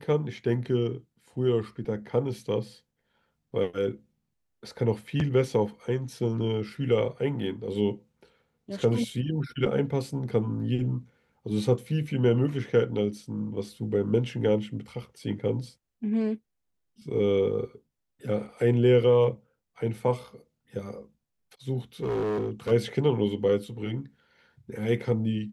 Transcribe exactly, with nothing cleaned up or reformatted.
kann. Ich denke, früher oder später kann es das, weil es kann auch viel besser auf einzelne Schüler eingehen. Also es Ja, kann stimmt. sich zu jedem Schüler einpassen, kann jeden, also es hat viel, viel mehr Möglichkeiten, als ein, was du beim Menschen gar nicht in Betracht ziehen kannst. Mhm. Äh, ja, ein Lehrer, ein Fach, ja, versucht, äh, dreißig Kindern oder so beizubringen. A I kann die